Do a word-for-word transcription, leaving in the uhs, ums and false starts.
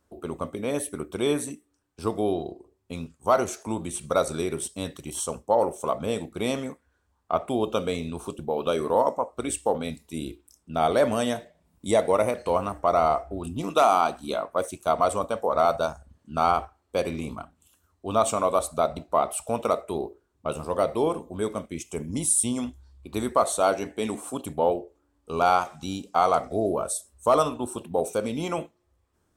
pelo Campinense, pelo treze, jogou em vários clubes brasileiros entre São Paulo, Flamengo, Grêmio, atuou também no futebol da Europa, principalmente na Alemanha, e agora retorna para o Ninho da Águia. Vai ficar mais uma temporada na Pere Lima. O Nacional da cidade de Patos contratou mais um jogador, o meio-campista Missinho, que teve passagem pelo futebol lá de Alagoas. Falando do futebol feminino,